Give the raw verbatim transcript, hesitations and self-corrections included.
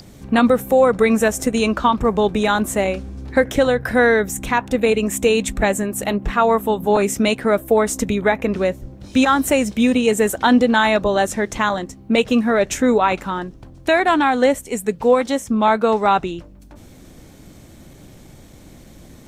Number four brings us to the incomparable Beyoncé. Her killer curves, captivating stage presence, and powerful voice make her a force to be reckoned with. Beyoncé's beauty is as undeniable as her talent, making her a true icon. Third on our list is the gorgeous Margot Robbie.